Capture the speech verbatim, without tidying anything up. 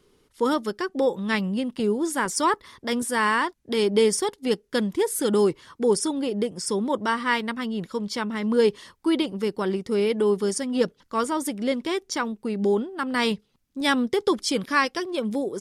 phối hợp với các bộ ngành nghiên cứu, rà soát, đánh giá để đề xuất việc cần thiết sửa đổi, bổ sung Nghị định số một trăm ba mươi hai năm hai nghìn không trăm hai mươi quy định về quản lý thuế đối với doanh nghiệp có giao dịch liên kết trong quý bốn năm nay, nhằm tiếp tục triển khai các nhiệm vụ